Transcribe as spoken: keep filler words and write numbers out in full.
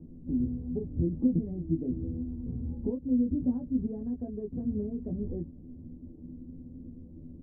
वो बिल्कुल भी नहीं की गई। कोर्ट ने यह भी कहा कि वियना कन्वेंशन में कहीं इस